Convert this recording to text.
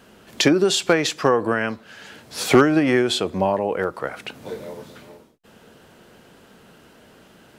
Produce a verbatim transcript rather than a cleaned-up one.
to the space program through the use of model aircraft.